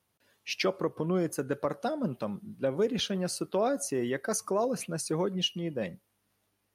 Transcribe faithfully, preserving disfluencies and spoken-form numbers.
Що пропонується департаментом для вирішення ситуації, яка склалась на сьогоднішній день?